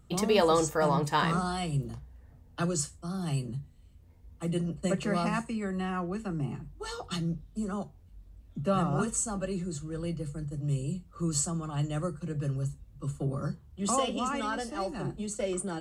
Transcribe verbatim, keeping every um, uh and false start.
to be alone for a long time. Fine. I was fine. I didn't think. But you're love... happier now with a man. Well, I'm, you know, Duh. I'm with somebody who's really different than me, who's someone I never could have been with before. You say oh, he's not an alpha. That? You say he's not